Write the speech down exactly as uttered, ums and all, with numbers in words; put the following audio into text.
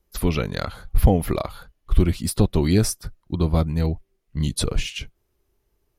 stworzeniach, fąflach, których istotą jest, udowadniał, nicość.